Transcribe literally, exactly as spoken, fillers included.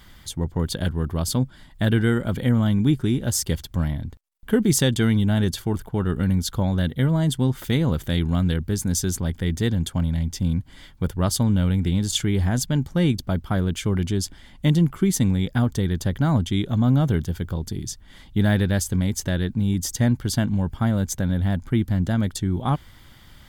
reports Edward Russell, editor of Airline Weekly, a Skift brand. Kirby said during United's fourth quarter earnings call that airlines will fail if they run their businesses like they did in twenty nineteen, with Russell noting the industry has been plagued by pilot shortages and increasingly outdated technology, among other difficulties. United estimates that it needs ten percent more pilots than it had pre-pandemic to operate.